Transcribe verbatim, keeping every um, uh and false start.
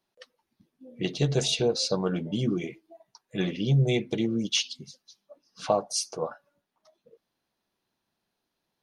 Ведь это все самолюбивые, львиные привычки, фатство.